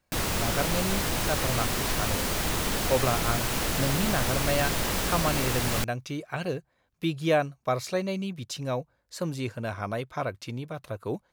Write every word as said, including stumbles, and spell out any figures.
नागारनायनि जाथावनाखौ सानो, अब्ला आं नोंनि नागारनाया खामानि रोंमोनदांथि आरो बिगियान बारस्लायनायनि बिथिङाव सोमजिहोनो हानाय फारागथिनि बाथ्राखौ